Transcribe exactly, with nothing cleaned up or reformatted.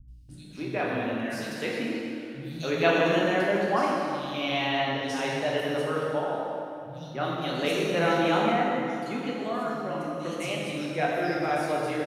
We've got women in their six sixties, and we've got women in there in their twenties, and I said it in the first call. Young, you know, ladies that are on the young end, you can learn from from Nancy, who's got thirty-five plus years